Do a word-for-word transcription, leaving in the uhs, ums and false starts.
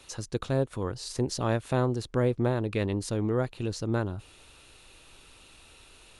has declared for us, since I have found this brave man again in so miraculous a manner.